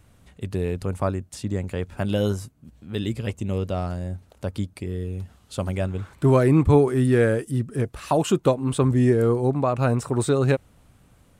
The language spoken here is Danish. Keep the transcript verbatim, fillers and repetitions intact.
et øh, drønfarligt City-angreb. Han lavede vel ikke rigtig noget, der, der gik, øh, som han gerne vil. Du var inde på i, i pausedommen, som vi øh, åbenbart har introduceret her.